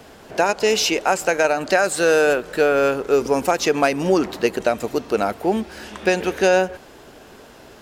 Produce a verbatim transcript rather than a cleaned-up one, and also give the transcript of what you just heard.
Și asta garantează că vom face mai mult decât am făcut până acum, pentru că